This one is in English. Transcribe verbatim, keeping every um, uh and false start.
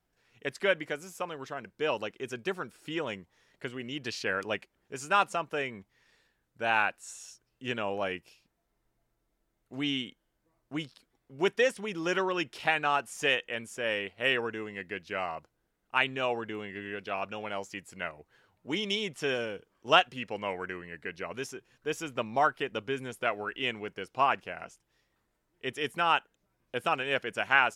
it's good because this is something we're trying to build. Like, it's a different feeling because we need to share it. Like, this is not something that's, you know, like, we, we, with this, we literally cannot sit and say, hey, we're doing a good job. I know we're doing a good job. No one else needs to know. We need to let people know we're doing a good job. This is this is the market, the business that we're in with this podcast. It's it's not it's not an if, it's a has